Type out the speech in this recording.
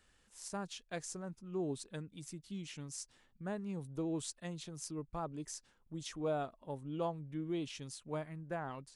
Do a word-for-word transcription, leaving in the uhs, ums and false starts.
Such excellent laws and institutions, many of those ancient republics which were of long durations were endowed